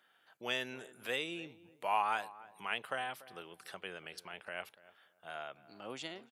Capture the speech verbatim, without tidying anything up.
When they bought Minecraft, the, the company that makes Minecraft, um, Mojang?